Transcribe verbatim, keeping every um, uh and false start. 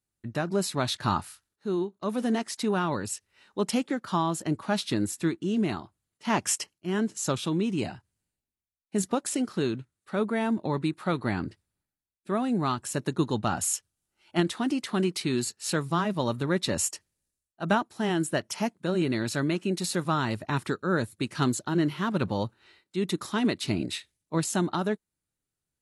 Douglas Rushkoff, who, over the next two hours, will take your calls and questions through email, text, and social media. His books include Program or Be Programmed, Throwing Rocks at the Google Bus, and twenty twenty-two's Survival of the Richest, about plans that tech billionaires are making to survive after Earth becomes uninhabitable due to climate change or some other